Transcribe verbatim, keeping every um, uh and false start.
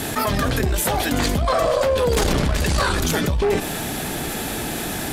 From nothing to something. Don't put the money on the trigger.